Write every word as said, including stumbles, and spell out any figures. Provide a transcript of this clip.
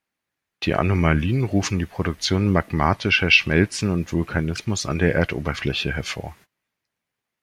Die Anomalien rufen die Produktion magmatischer Schmelzen und Vulkanismus an der Erdoberfläche hervor.